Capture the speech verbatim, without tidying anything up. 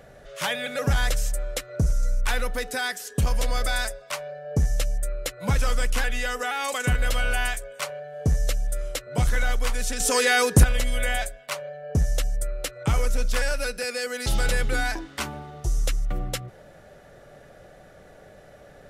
Hiding in the racks, I don't pay tax, twelve on my back. Might drive a caddy around, but I never lack. Bucking up with this shit, so yeah, who telling you that? I went to jail the day they really smelling black.